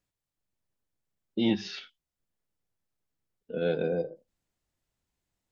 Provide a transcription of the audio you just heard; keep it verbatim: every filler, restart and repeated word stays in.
Isso. É,